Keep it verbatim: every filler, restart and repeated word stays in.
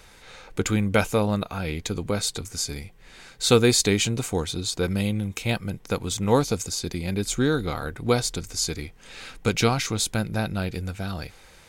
between Bethel and Ai to the west of the city. So they stationed the forces, the main encampment that was north of the city, and its rear guard west of the city. But Joshua spent that night in the valley.